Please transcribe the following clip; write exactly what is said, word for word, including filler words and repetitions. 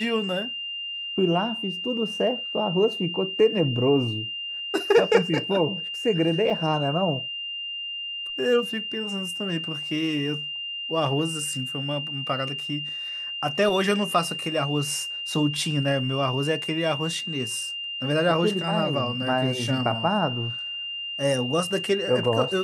Viu, né? Fui lá, fiz tudo certo, o arroz ficou tenebroso. Aí eu pensei, pô, acho que o segredo é errar, né, não? Eu fico pensando isso também, porque eu- o arroz, assim, foi uma, uma parada que até hoje eu não faço aquele arroz soltinho, né? Meu arroz é aquele arroz chinês. Na verdade, é arroz de Aquele mais, carnaval, né? Que eles mais chamam. empapado, É, eu gosto daquele. eu É porque eu, gosto.